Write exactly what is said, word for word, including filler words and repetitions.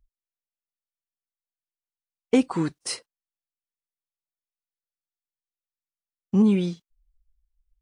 Écoute. Nuit.